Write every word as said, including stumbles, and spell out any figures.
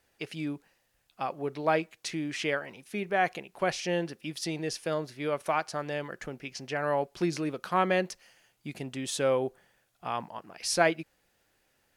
If you uh, would like to share any feedback, any questions, if you've seen these films, if you have thoughts on them or Twin Peaks in general, please leave a comment. You can do so um, on my site.